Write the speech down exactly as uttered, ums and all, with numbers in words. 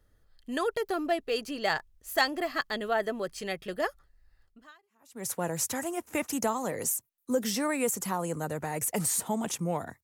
నూట తొంభై పేజీల సంగ్రహ అనువాదం వచ్చినట్లుగా Cashmere sweater starting at fifty dollars. Luxurious Italian leather bags and so much more.